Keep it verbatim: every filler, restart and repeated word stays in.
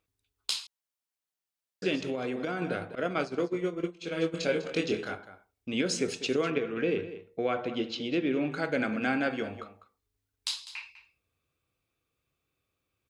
Pulezidenti wa Uganda baramazira obuyo buli kukirayo bukyali kutegeka ni Joseph Kironde Lule owategekire ebiru nkaaga na munaana byonka.